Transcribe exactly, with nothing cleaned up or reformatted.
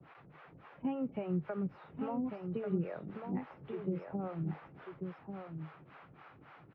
Painting from a small Painting studio from a next to his home. Next to his home.